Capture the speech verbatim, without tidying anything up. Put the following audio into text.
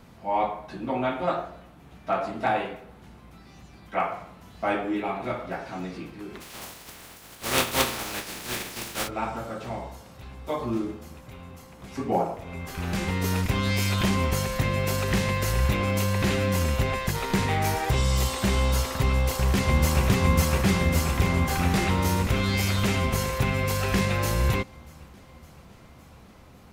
พอถึงตรงนั้นก็ตัดสินใจกลับไปบุรีรัมย์ก็อยากทำในสิ่งที่เริ่มต้นทำในสิ่งที่รักแล้วก็ชอบก็คือฟุตบอล